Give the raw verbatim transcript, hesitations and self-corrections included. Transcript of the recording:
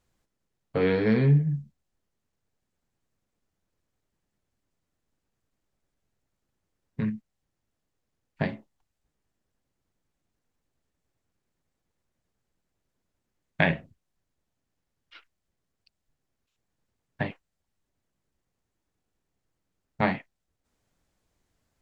へえ。うん。はい。はい。はい。はい。